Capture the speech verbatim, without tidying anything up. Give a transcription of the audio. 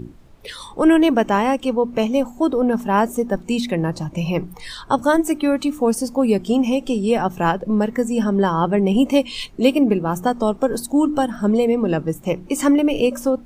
उन्होंने बताया कि वो पहले खुद उन अफराद से तफ्तीश करना चाहते हैं। अफगान सिक्योरिटी फोर्सेस को यकीन है कि ये अफराद मरकजी हमला आवर नहीं थे, लेकिन बिलवास्ता तौर पर स्कूल पर हमले में मुलव्विस थे। इस हमले में एक सौ